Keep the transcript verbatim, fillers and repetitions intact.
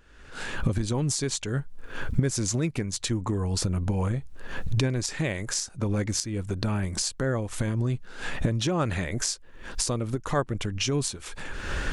Of his own sister, Missus Lincoln's two girls and a boy, Dennis Hanks, the legacy of the dying Sparrow family, and John Hanks, son of the carpenter Joseph.